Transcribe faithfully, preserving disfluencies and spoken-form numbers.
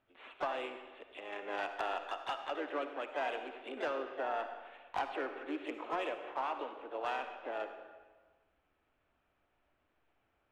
spice and uh, uh, other drugs like that. And we've seen those uh, after producing quite a problem for the last uh,